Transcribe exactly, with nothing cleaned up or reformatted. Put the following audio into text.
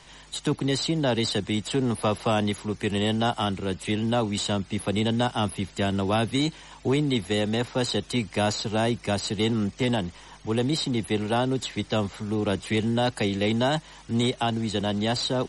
tsy tokony asiana resabe intsony ny fahafahan'ny filoham-pirenena Andry Rajoelina ho isan'ny mpifaninana amin'ny fifidianana ho avy hoy ny V M F satria gasy ray gasy reny ny tenany. Mbola misy nivelo rano tsy vita amin'ny filoha Rajoelina ka ilaina ny anohizana ny asa